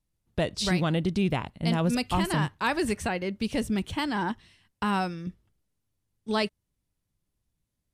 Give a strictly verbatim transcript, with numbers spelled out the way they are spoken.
but she right. wanted to do that. And, and that was McKenna, awesome. I was excited because McKenna, um, like